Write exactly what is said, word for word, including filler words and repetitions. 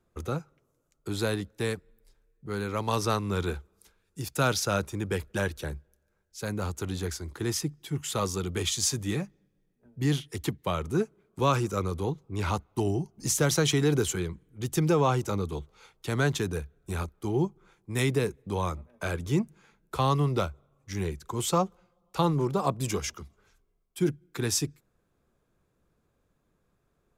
da özellikle böyle Ramazanları, iftar saatini beklerken, sen de hatırlayacaksın, klasik Türk sazları beşlisi diye bir ekip vardı. Vahit Anadol, Nihat Doğu. İstersen şeyleri de söyleyeyim. Ritimde Vahit Anadol, kemençede Nihat Doğu, neyde Doğan Ergin, kanunda Cüneyt Kosal, tanburda Abdi Coşkun. Türk klasik